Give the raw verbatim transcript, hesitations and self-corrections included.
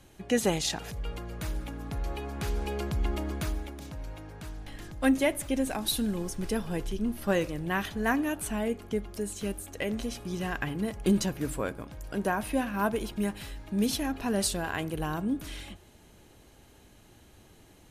Gesellschaft. Und jetzt geht es auch schon los mit der heutigen Folge. Nach langer Zeit gibt es jetzt endlich wieder eine Interviewfolge. Und dafür habe ich mir Micha Palesche eingeladen.